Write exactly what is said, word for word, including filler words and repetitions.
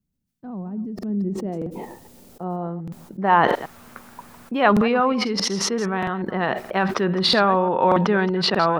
Oh, I just wanted to say um, that, yeah, we always used to sit around uh, after the show or during the show